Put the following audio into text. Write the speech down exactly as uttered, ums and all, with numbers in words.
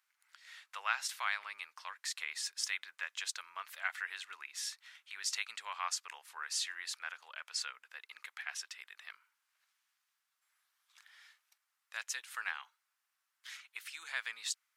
The last filing in Clark's case stated that just a month after his release, he was taken to a hospital for a serious medical episode that incapacitated him. That's it for now. If you have any